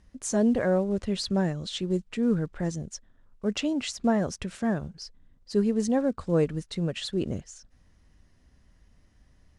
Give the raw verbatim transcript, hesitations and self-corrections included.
It stunned Earl with her smiles. She withdrew her presence, or changed smiles to frowns, so he was never cloyed with too much sweetness.